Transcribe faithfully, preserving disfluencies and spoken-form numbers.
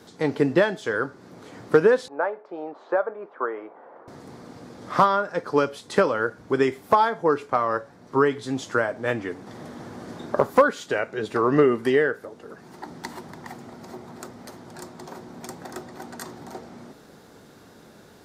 and condenser for this nineteen seventy-three Hahn Eclipse tiller with a five horsepower Briggs and Stratton engine. Our first step is to remove the air filter.